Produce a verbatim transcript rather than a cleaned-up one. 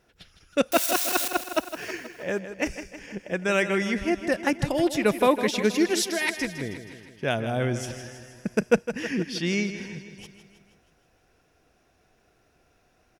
and, and then I go, you hit the, I told you to focus. She goes, you distracted me. Yeah, I was, she...